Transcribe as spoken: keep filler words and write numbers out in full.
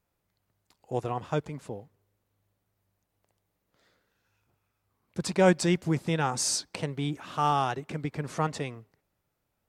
or that I'm hoping for. But to go deep within us can be hard. It can be confronting.